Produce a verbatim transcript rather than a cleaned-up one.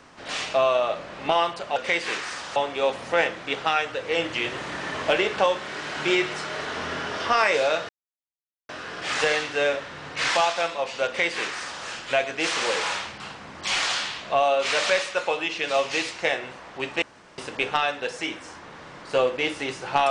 uh, mount of cases on your frame behind the engine a little bit higher than the bottom of the cases, like this way. Uh, the best position of this can we think is behind the seats. So this is how